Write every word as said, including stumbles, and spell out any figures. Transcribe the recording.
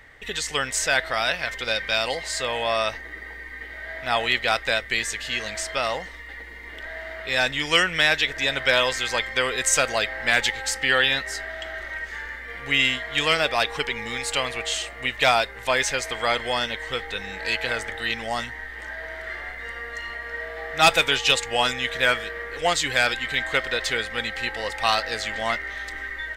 You could just learn Sakurai after that battle, so uh, now we've got that basic healing spell. And you learn magic at the end of battles. There's like there it said like magic experience. We you learn that by equipping moonstones, which we've got. Vice has the red one equipped, and Eika has the green one. Not that there's just one. You can have once you have it, you can equip it to as many people as po as you want.